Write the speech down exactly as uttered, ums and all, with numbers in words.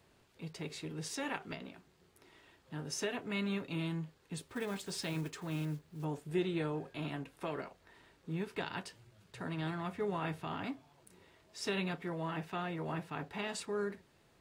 it takes you to the setup menu. Now the setup menu in is pretty much the same between both video and photo. You've got turning on and off your Wi-Fi, setting up your Wi-Fi, your Wi-Fi password,